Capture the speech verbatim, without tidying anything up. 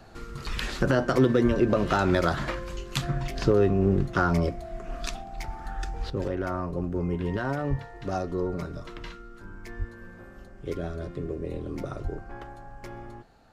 natatakloban yung ibang camera. So, yung pangit. So, kailangan kong bumili ng bagong ano. Kailangan natin bumili ng bago.